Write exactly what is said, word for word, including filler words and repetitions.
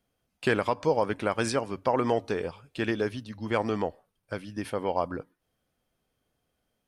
Quel rapport avec la réserve parlementaire ? Quel est l'avis du Gouvernement ? Avis défavorable.